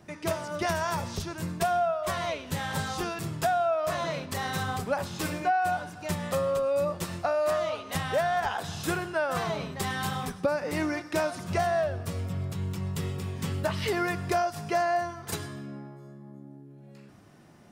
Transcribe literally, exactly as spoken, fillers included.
Because God should've known. Hey now. Should've known. Hey now. Well, I should've known. Oh, oh. Hey now. Yeah, I should've known. Hey now. But here it goes again. Now here it goes again.